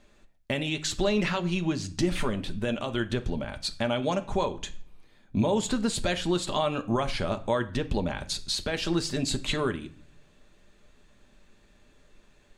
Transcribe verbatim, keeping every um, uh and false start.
And he explained how he was different than other diplomats. And I want to quote, "Most of the specialists on Russia are diplomats, specialists in security."